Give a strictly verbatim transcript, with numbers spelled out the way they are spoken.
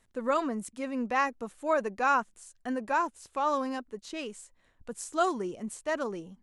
the Romans giving back before the Goths and the Goths following up the chase, but slowly and steadily.